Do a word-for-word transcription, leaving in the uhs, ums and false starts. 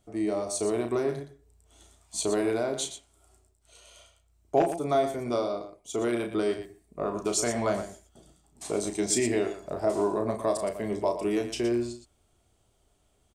the uh, serrated blade, serrated edge. Both the knife and the serrated blade are the same length. So as you can see here, I have a run across my fingers about three inches.